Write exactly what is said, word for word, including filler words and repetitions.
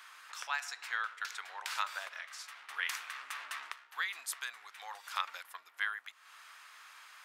Classic character to Mortal Kombat X, Raiden. Raiden's been with Mortal Kombat from the very beginning.